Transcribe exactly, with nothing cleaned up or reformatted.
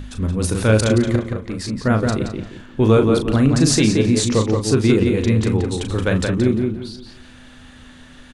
Tubman was the first to recover decent gravity, although it was plain to see that he struggled severely at intervals to prevent a relapse.